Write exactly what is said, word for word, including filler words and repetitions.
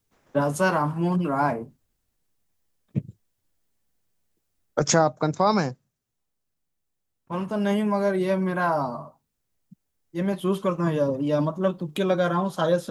राजा राममोहन राय। अच्छा, आप कंफर्म है? हम तो नहीं, मगर ये मेरा, ये मैं चूज करता हूँ, या, या मतलब तुक्के लगा रहा हूँ, शायद